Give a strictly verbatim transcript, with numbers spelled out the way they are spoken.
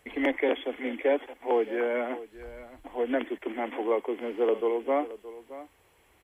Ki megkeresett minket, hogy, hogy nem tudtunk nem foglalkozni ezzel a dologgal.